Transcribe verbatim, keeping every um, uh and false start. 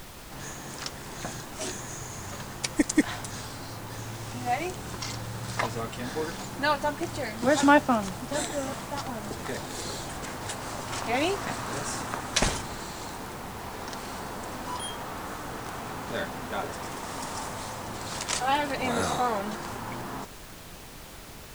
You ready? Is it on camcorder? No, it's on picture. Where's my phone? That's the, that one. Okay. Ready? Yes. There, got it. I have it in his phone.